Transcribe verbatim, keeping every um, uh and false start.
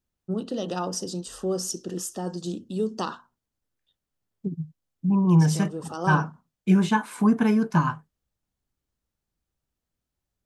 Muito legal se a gente fosse para o estado de Utah. Menina, Você se já eu ouviu te contar, falar? eu já fui para Utah.